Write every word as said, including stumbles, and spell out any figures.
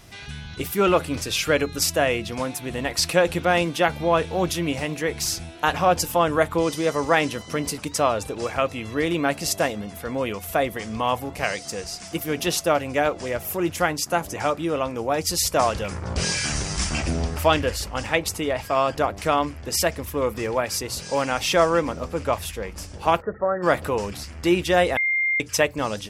If you're looking to shred up the stage and want to be the next Kurt Cobain, Jack White or Jimi Hendrix, at Hard to Find Records we have a range of printed guitars that will help you really make a statement from all your favourite Marvel characters. If you're just starting out, we have fully trained staff to help you along the way to stardom. Find us on H T F R dot com, the second floor of the Oasis, or in our showroom on Upper Gough Street. Hard to Find Records, D J and technology.